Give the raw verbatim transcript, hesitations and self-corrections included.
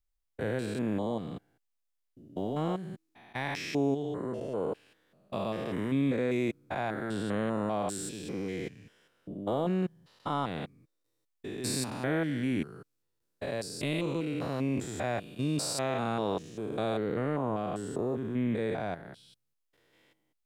Among one actual of me one time is a year as in fact